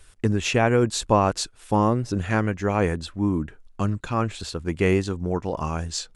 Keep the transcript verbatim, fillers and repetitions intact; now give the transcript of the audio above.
In the shadowed spots, fauns and hamadryads wooed, unconscious of the gaze of mortal eyes.